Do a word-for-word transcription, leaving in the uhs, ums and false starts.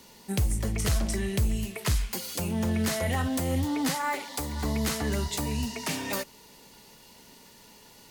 It's the time to leave. The evening at midnight, the willow tree.